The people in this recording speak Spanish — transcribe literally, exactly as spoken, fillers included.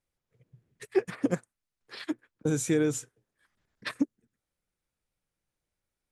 No sé si eres